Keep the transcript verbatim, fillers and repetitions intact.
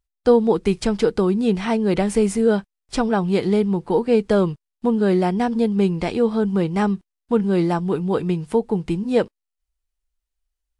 Tô Mộ Tịch trong chỗ tối nhìn hai người đang dây dưa, trong lòng hiện lên một cỗ ghê tởm, một người là nam nhân mình đã yêu hơn mười năm, một người là muội muội mình vô cùng tín nhiệm.